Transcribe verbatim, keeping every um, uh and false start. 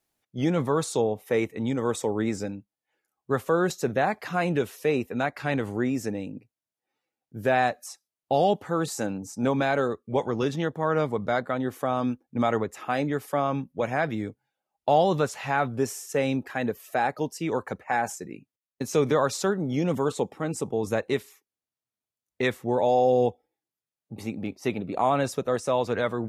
Universal faith and universal reason refers to that kind of faith and that kind of reasoning that all persons, no matter what religion you're part of, what background you're from, no matter what time you're from, what have you, all of us have this same kind of faculty or capacity. And so there are certain universal principles that if, if we're all seeking to be honest with ourselves, whatever,